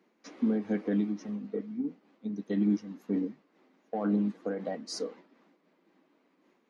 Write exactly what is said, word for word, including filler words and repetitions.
made her television debut in the television film "Falling for a Dancer".